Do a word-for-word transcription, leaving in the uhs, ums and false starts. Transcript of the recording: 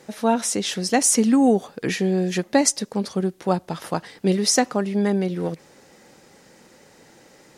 Voir ces choses-là, c'est lourd. Je, je peste contre le poids parfois, mais le sac en lui-même est lourd.